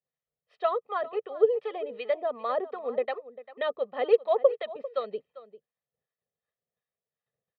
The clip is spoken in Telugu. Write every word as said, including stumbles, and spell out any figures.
స్టాక్ మార్కెట్ ఊహించలేని విధంగా మారుతూ ఉండటం నాకు భలే కోపం తెప్పిస్తోంది.